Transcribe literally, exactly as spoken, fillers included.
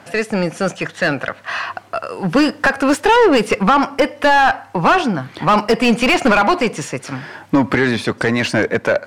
средств медицинских центров. Вы как-то выстраиваете? Вам это важно? Вам это интересно? Вы работаете с этим? Ну, прежде всего, конечно, это